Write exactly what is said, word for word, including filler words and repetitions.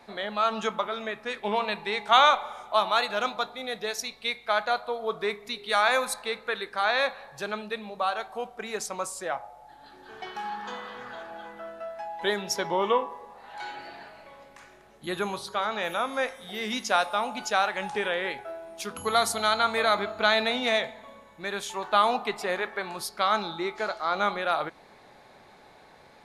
मेहमान जो बगल में थे उन्होंने देखा और हमारी धर्मपत्नी ने जैसे ही केक काटा तो वो देखती क्या है, उस केक पे लिखा है जन्मदिन मुबारक हो प्रिय समस्या। प्रेम से बोलो। ये जो मुस्कान है ना, मैं ये ही चाहता हूं कि चार घंटे रहे। चुटकुला सुनाना मेरा अभिप्राय नहीं है, मेरे श्रोताओं के चेहरे पे मुस्कान लेकर आना मेरा अभिप्राय।